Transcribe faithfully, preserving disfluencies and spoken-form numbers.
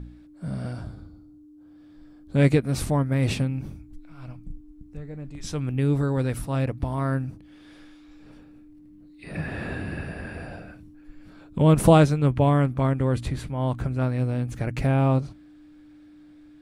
Uh, so they get this formation. I don't. They're gonna do some maneuver where they fly at a barn. Yeah. The one flies in the barn. The barn door is too small. Comes out the other end. It's got a cow.